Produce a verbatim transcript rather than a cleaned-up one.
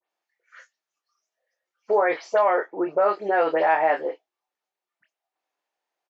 For a start, we both know that I have it.